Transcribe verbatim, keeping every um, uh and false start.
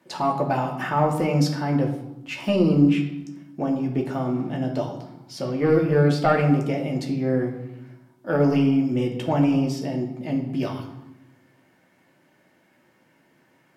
talk about how things kind of change when you become an adult. So you're you're starting to get into your early, mid-twenties and, and beyond.